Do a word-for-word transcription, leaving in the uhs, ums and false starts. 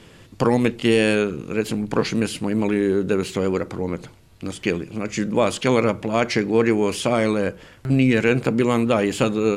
Promet je, recimo u prošlom mjesecu smo imali devetsto eura prometa na skeli. Znači dva skelera, plaće, gorivo, sajle, nije rentabilan, da, i sad